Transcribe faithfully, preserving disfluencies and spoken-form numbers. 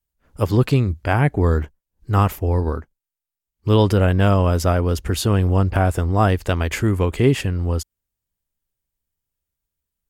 of looking backward, not forward. Little did I know as I was pursuing one path in life that my true vocation was